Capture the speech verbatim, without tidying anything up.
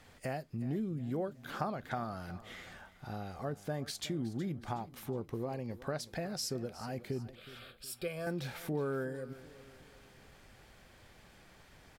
at New York Comic Con. Uh, our thanks to ReedPop for providing a press pass so that I could stand for